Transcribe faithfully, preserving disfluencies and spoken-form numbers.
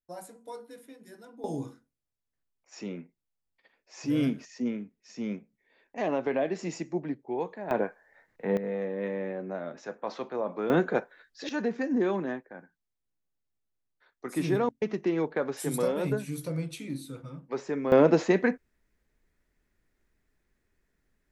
Lá você pode defender na boa, Sim, sim, né? sim, sim. É, na verdade, assim, se publicou, cara, é, na- você passou pela banca, você já defendeu, né, cara? Porque Sim, geralmente tem o que você justamente, manda, justamente isso. Aham. você manda, sempre